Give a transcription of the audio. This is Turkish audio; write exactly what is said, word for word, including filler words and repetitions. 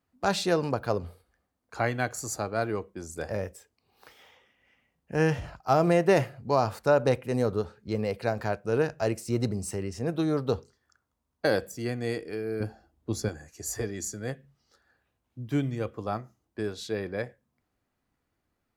Başlayalım bakalım. Kaynaksız haber yok bizde. Evet. Ee, A M D bu hafta bekleniyordu yeni ekran kartları R X yedi bin serisini duyurdu. Evet, yeni e, bu seneki serisini dün yapılan bir şeyle